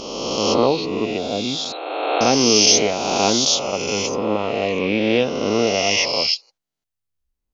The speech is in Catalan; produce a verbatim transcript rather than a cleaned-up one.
els diaris anunciants per transformar la ironia en un gran cost.